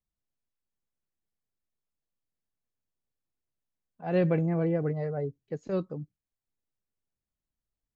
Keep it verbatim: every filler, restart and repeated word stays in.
अरे बढ़िया बढ़िया बढ़िया है भाई, कैसे हो तुम?